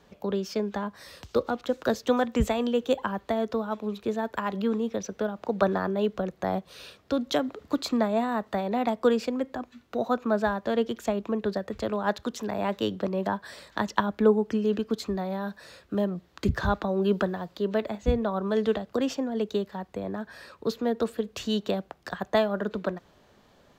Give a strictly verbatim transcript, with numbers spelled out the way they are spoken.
Decoration था। तो अब जब कस्टमर डिज़ाइन लेके आता है तो आप उसके साथ आर्ग्यू नहीं कर सकते और आपको बनाना ही पड़ता है। तो जब कुछ नया आता है ना डेकोरेशन में, तब बहुत मज़ा आता है और एक एक्साइटमेंट हो जाता है, चलो आज कुछ नया केक बनेगा, आज आप लोगों के लिए भी कुछ नया मैं दिखा पाऊँगी बना के। बट ऐसे नॉर्मल जो डेकोरेशन वाले केक आते हैं ना, उसमें तो फिर ठीक है, आता है ऑर्डर तो बना